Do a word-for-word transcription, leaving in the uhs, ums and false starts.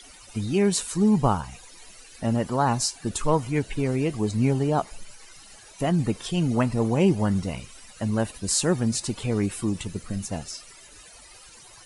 The years flew by, and at last the twelve-year period was nearly up. Then the king went away one day and left the servants to carry food to the princess.